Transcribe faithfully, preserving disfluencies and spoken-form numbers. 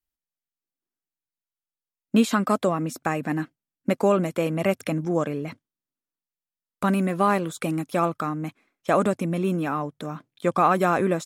Nishan katoamispäivänä me kolme teimme retken vuorille. Panimme vaelluskengät jalkaamme ja odotimme linja-autoa, joka ajaa ylös